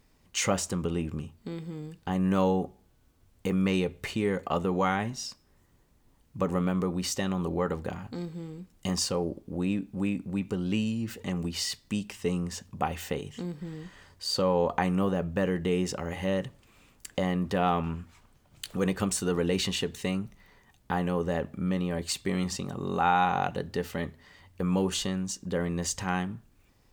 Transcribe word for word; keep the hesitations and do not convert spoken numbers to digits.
trust and believe me. Mm-hmm. I know it may appear otherwise, but remember, we stand on the word of God. Mm-hmm. And so we we we believe and we speak things by faith. Mm-hmm. So I know that better days are ahead. And um, when it comes to the relationship thing, I know that many are experiencing a lot of different emotions during this time.